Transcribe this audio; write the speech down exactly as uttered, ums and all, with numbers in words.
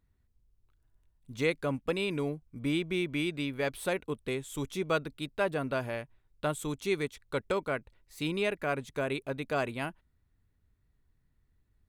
ਜੇ ਕੰਪਨੀ ਨੂੰ B B B ਦੀ website ਉੱਤੇ ਸੂਚੀਬੱਧ ਕੀਤਾ ਜਾਂਦਾ ਹੈ, ਤਾਂ ਸੂਚੀ ਵਿੱਚ ਘੱਟੋ ਘੱਟ ਸੀਨੀਅਰ ਕਾਰਜਕਾਰੀ ਅਧਿਕਾਰੀਆਂ